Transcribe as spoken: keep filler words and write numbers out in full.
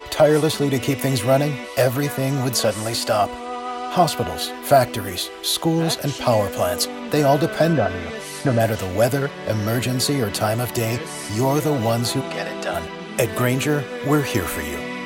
tirelessly to keep things running, everything would suddenly stop. Hospitals, factories, schools, and power plants, they all depend on you. No matter the weather, emergency, or time of day, you're the ones who get it done. At Grainger, we're here for you